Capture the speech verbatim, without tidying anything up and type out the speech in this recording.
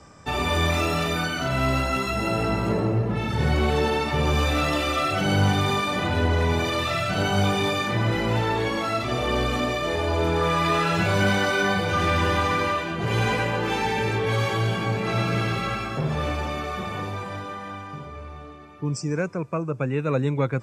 Considerat el pal de paller de la llengua catalana.